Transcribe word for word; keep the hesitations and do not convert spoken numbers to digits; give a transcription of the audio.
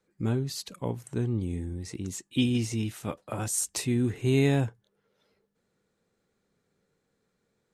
Most of the news is easy for us to hear.